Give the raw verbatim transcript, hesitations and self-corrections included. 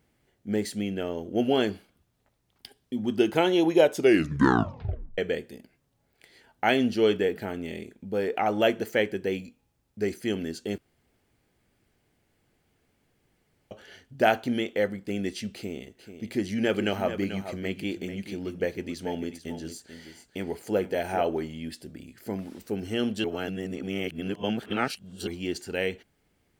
makes me know, well, one, with the Kanye we got today is back then. I enjoyed that Kanye, but I like the fact that they they filmed this and document everything that you can, because you never know how big you can make it, and you can look back at these moments and just and reflect at how where you used to be. From from him just where he is today.